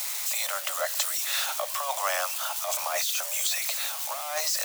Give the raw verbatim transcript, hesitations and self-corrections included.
Theater Directory, a program of Maestro Music. Rise